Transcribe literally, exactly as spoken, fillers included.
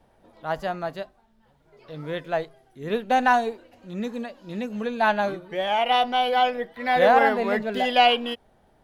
ராசாமாச்சா என் வீட்டில் இருக்குட்டா நான் நின்னுக்கு நின்னுக்கு முடியல நான் பேராமைகள் இருக்குன்னு